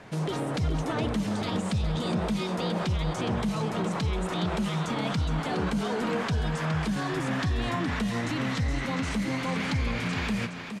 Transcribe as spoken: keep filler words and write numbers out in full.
This sounds like a place in that they've got to grow these plants, they've got to hit the road. It comes down to just one single point.